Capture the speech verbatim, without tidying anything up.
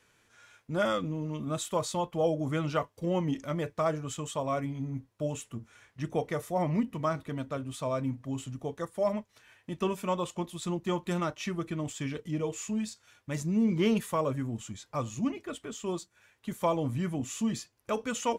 Né? Na situação atual, o governo já come a metade do seu salário em imposto de qualquer forma, muito mais do que a metade do salário em imposto de qualquer forma. Então, no final das contas, você não tem alternativa que não seja ir ao SUS, mas ninguém fala viva o SUS. As únicas pessoas que falam viva o SUS é o pessoal